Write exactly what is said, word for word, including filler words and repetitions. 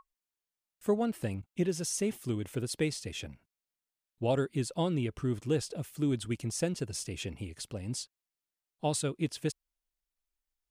For one thing, it is a safe fluid for the space station. Water is on the approved list of fluids we can send to the station, he explains. Also, its vis-